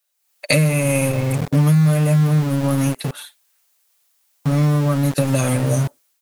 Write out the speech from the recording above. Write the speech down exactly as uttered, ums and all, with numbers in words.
eh, unos muebles muy muy bonitos, muy muy bonitos la verdad.